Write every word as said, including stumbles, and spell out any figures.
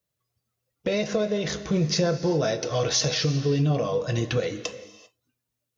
Beth oedd eich pwyntiau bwled o'r sesiwn flaenorol yn ei dweud?